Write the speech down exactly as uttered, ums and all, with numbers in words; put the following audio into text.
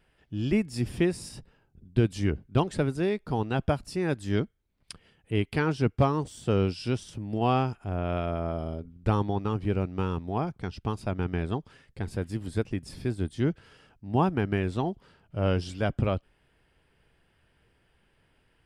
l'édifice de Dieu. Donc, ça veut dire qu'on appartient à Dieu. Et quand je pense euh, juste moi, euh, dans mon environnement à moi, quand je pense à ma maison, quand ça dit « vous êtes l'édifice de Dieu », moi, ma maison, euh, je la protège.